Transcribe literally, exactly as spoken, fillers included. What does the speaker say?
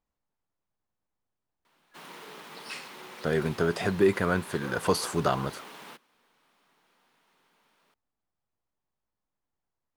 طيب انت بتحب ايه كمان في الفاست فود عامة؟